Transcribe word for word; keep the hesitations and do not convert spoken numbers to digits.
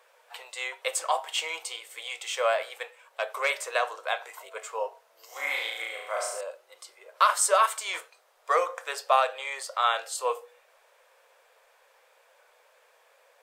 can do. It's an opportunity for you to show even a greater level of empathy, which will really, really impress the interviewer. So after you've broke this bad news and sort of